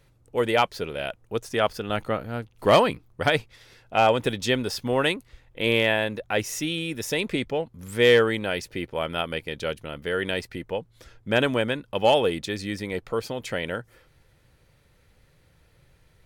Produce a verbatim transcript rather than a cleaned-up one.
Or the opposite of that. What's the opposite of not grow- uh, growing, right? I uh, went to the gym this morning, and I see the same people, very nice people. I'm not making a judgment on very nice people, men and women of all ages using a personal trainer.